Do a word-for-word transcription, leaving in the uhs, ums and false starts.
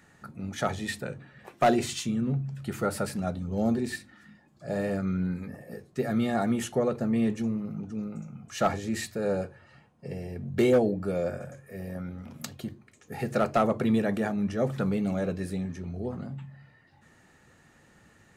um chargista palestino que foi assassinado em Londres. É, a, minha, a minha escola também é de um, de um chargista é, belga é, que retratava a Primeira Guerra Mundial, que também não era desenho de humor, né?